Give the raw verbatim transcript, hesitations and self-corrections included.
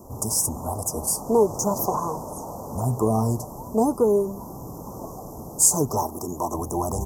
Distant relatives. No dreadful house. No bride. No groom. So glad we didn't bother with the wedding.